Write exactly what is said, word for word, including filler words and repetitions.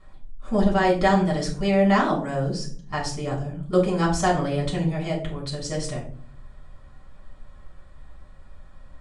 "What have I done that is queer now, Rose?" asked the other, looking up suddenly and turning her head towards her sister.